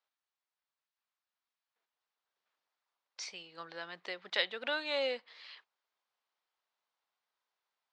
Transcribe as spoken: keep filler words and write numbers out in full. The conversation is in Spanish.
Sí, completamente. Pucha, yo creo que